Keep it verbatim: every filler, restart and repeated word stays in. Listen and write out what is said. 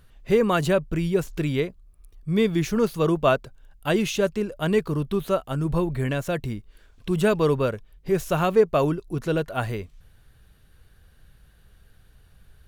हे माझ्या प्रिय स्त्रिये, मी विष्णू स्वरूपात आयुष्यातील अनेक ऋतूचा अनुभव घेण्यासाठी तुझ्याबरोबर हे सहावे पाऊल उचलत आहे.